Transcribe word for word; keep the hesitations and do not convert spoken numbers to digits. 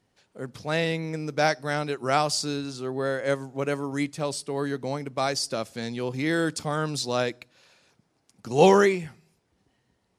or playing in the background at Rouse's or wherever, whatever retail store you're going to buy stuff in, you'll hear terms like glory,